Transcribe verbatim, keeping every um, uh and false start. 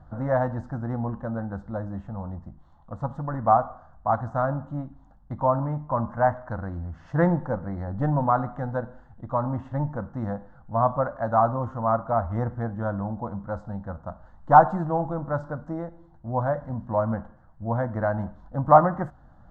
दिया है जिसके ज़रिए मुल्क के अंदर इंडस्ट्रियलाइजेशन होनी थी। और सबसे बड़ी बात, पाकिस्तान की इकॉनमी कॉन्ट्रैक्ट कर रही है, श्रिंक कर रही है। जिन ममालिक के अंदर इकॉनमी श्रिंक करती है वहाँ पर एदाद व शुमार का हेर फेर जो है लोगों को इम्प्रेस नहीं करता। क्या चीज़ लोगों को इम्प्रेस करती है? वो है एम्प्लॉयमेंट, वो है गिरानी। एम्प्लॉयमेंट के